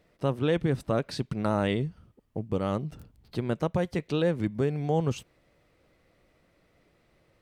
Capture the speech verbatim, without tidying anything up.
Τα βλέπει αυτά, ξυπνάει ο Μπραντ και μετά πάει και κλέβει. Μπαίνει μόνος